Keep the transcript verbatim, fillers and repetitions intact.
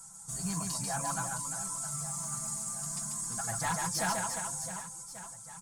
Sige, magsiyahan mo na. Nakajakit siya.